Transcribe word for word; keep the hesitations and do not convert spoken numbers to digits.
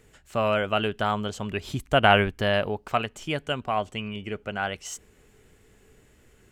för valutahandel som du hittar där ute, och kvaliteten på allting i gruppen är ex-